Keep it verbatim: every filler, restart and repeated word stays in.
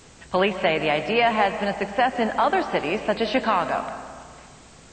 Police say the idea has been a success in other cities such as Chicago.